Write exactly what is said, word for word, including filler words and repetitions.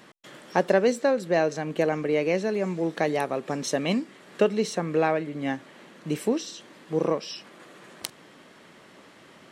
A través dels vels amb què l'embriaguesa li embolcallava el pensament, tot li semblava llunyà, difús, borrós.